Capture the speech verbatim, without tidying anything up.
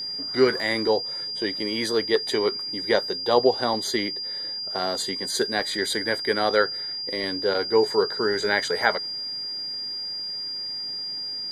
good angle so you can easily get to it. You've got the double helm seat, uh, so you can sit next to your significant other and uh, go for a cruise and actually have a